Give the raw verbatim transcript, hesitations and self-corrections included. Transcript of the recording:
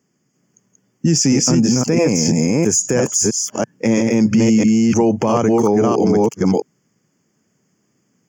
You see, you see understand the steps and, and be robotic or